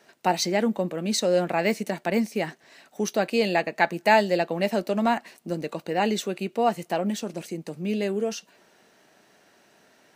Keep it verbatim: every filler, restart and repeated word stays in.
para sellar un compromiso de honradez y transparencia, justo aquí en la capital de la comunidad autónoma, donde Cospedal y su equipo aceptaron esos doscientos mil euros